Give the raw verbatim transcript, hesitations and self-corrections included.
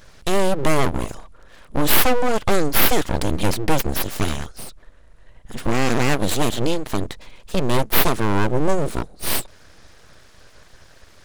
E. Burwell was somewhat unsettled in his business affairs, and while I was yet an infant, he made several removals.